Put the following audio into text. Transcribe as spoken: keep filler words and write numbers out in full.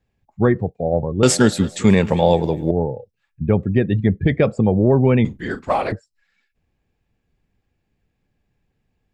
grateful for all of our listeners who tune in from all over the world. And don't forget that you can pick up some award-winning beer products